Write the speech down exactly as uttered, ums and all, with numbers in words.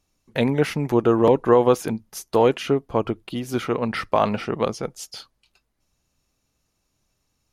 Englischen wurde Road Rovers ins Deutsche, Portugiesische und Spanische übersetzt.